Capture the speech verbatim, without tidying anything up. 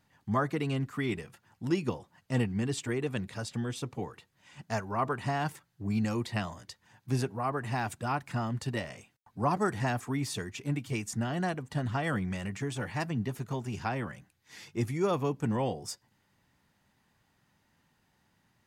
marketing and creative, legal, and administrative and customer support. At Robert Half, we know talent. Visit robert half dot com today. Robert Half research indicates nine out of ten hiring managers are having difficulty hiring. If you have open roles,